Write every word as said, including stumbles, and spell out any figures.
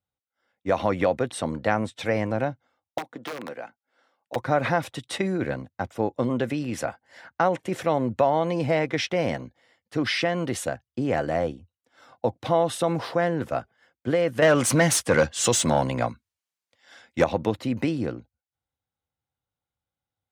Jag har jobbat som danstränare och dömare och har haft turen att få undervisa allt ifrån barn i Hägersten till kändisar i L A och par som själva blev världsmästare så småningom. Jag har bott i bil